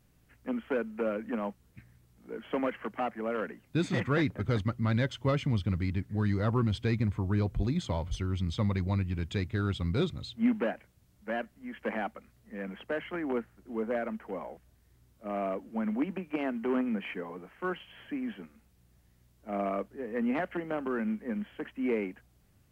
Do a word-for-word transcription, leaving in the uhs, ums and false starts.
and said, uh, you know, so much for popularity. This is great, because my, my next question was going to be, did, were you ever mistaken for real police officers and somebody wanted you to take care of some business? You bet. That used to happen, and especially with, with Adam twelve. Uh, when we began doing the show, the first season, uh, and you have to remember in, in sixty-eight,